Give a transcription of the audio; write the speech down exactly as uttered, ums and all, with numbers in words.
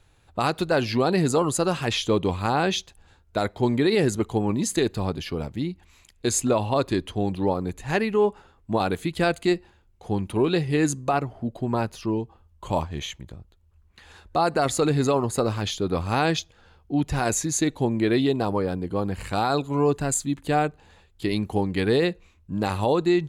و حتی در ژوئن هزار و نهصد و هشتاد و هشت در کنگره حزب کمونیست اتحاد شوروی اصلاحات تندروانه تری رو معرفی کرد که کنترل حزب بر حکومت رو کاهش میداد. بعد در سال هزار و نهصد و هشتاد و هشت او تأسیس کنگره نمایندگان خلق رو تصویب کرد که این کنگره نهاد